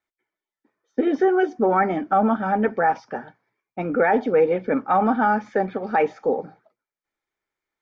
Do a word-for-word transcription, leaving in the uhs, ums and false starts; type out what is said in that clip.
Susan was born in Omaha, Nebraska, and graduated from Omaha Central High School.